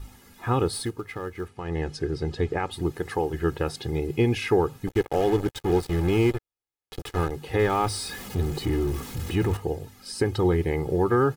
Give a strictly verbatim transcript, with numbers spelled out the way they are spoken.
how to supercharge your finances and take absolute control of your destiny. In short, you get all of the tools you need to turn chaos into beautiful, scintillating order